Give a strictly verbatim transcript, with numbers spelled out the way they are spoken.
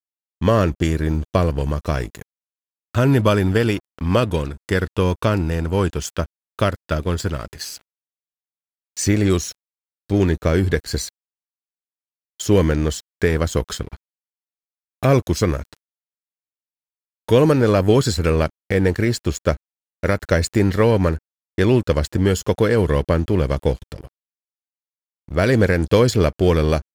maanpiirin palvoma kaiken. Hannibalin veli Magon kertoo kanneen voitosta Karthagon senaatissa. Silius Puunika yhdeksäs. Suomennos Teeva Soksala. Alkusanat. Kolmannella vuosisadalla ennen Kristusta ratkaistiin Rooman ja luultavasti myös koko Euroopan tuleva kohtalo. Välimeren toisella puolella